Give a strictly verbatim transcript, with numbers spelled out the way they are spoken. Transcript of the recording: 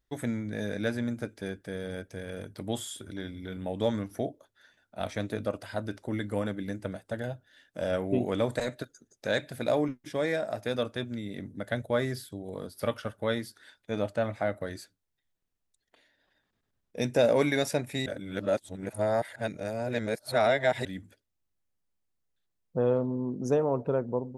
شوف ان لازم انت ت- ت- ت- تبص لل- للموضوع من فوق عشان تقدر تحدد كل الجوانب اللي انت محتاجها. آه، و- ولو تعبت تعبت في الاول شوية هتقدر تبني مكان كويس وستراكشر كويس، تقدر تعمل حاجة كويسة. انت قول لي مثلا في اللي بقى هنعمل حاجة حبيب. أم، زي ما قلت لك برضو